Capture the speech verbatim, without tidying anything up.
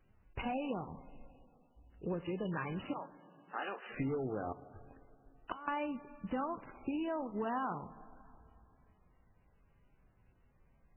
pale， 我觉得难受。I don't feel well. I don't feel well.